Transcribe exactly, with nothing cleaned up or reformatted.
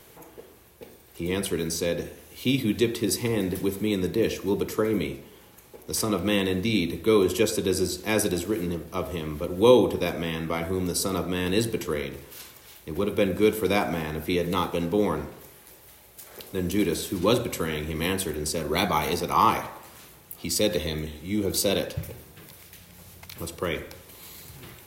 He answered and said, He who dipped his hand with me in the dish will betray me. The Son of Man indeed goes just as it is written of him, but woe to that man by whom the Son of Man is betrayed. It would have been good for that man if he had not been born. Then Judas, who was betraying him, answered and said, Rabbi, is it I? He said to him, You have said it. Let's pray.